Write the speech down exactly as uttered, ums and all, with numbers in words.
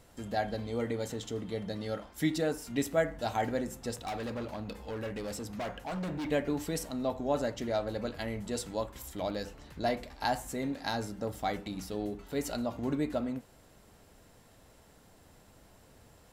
is that the newer devices should get the newer features despite the hardware is just available on the older devices. But on the beta two, face unlock was actually available and it just worked flawless, like as same as the five T. So face unlock would be coming